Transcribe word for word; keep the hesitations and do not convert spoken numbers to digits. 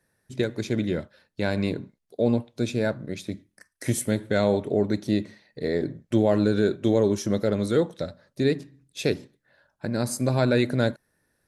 yaklaşabiliyor. Yani o noktada şey yapmıyor işte küsmek veyahut oradaki e, duvarları duvar oluşturmak aramızda yok da direkt şey hani aslında hala yakın